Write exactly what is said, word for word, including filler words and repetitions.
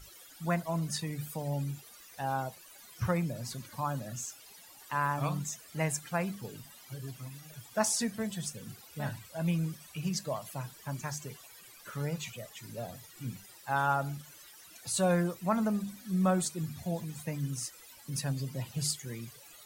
went on to form uh, Primus or Primus and oh. Les Claypool. That's super interesting. Yeah. yeah. I mean, he's got a fa- fantastic career trajectory there. Mm. Um, so one of the m- most important things in terms of the history